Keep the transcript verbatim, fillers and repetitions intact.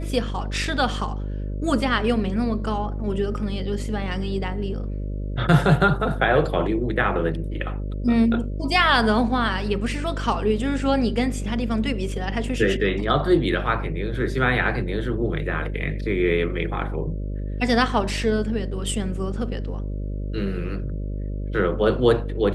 气好，吃的好，物价又没那么高，我觉得可能也就西班牙跟意大利了。还要考虑物价的问题啊。嗯，物价的话也不是说考虑，就是说你跟其他地方对比起来，它确实是。对对，你要对比的话，肯定是西班牙肯定是物美价廉，这个也没话说。而且它好吃的特别多，选择特别多。嗯，是我我我。